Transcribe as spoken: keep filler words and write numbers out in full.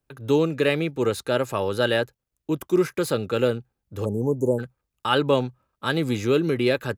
दोन ग्रॅमी पुरस्कार फावो जाल्यात उत्कृश्ट संकलन, ध्वनीमुद्रण, आल्बम आनी व्हिज्युअल मिडिया खातीर.